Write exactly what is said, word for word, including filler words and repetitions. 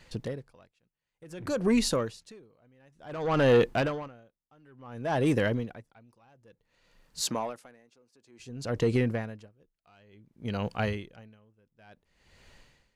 So data collection. It's a good resource too. I mean, I, I don't want to I don't want to undermine that either. I mean, I, I'm glad that smaller financial institutions are taking advantage of it. I, you know, I, I know that that